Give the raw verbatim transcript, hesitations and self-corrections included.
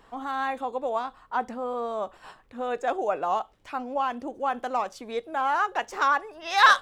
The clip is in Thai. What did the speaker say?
ใช่เขาก็บอกว่าอ่ะเธอเธอจะหัวเราะทั้งวันทุกวันตลอดชีวิตนะกับฉันเนี่ย